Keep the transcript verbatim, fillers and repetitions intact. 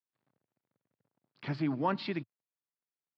Because he wants you to